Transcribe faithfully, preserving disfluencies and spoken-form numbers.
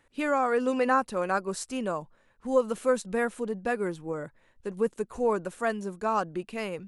Here are Illuminato and Agostino, who of the first barefooted beggars were, that with the cord the friends of God became.